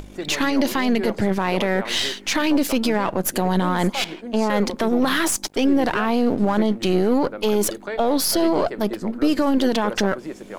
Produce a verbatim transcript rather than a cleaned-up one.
trying to find a good provider, trying to figure out what's going on. And the last thing that I want to do is also like be going to the doctor